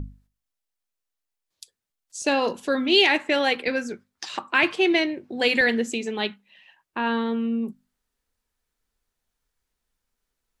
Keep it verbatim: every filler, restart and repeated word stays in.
So for me, I feel like it was, I came in later in the season, like, um,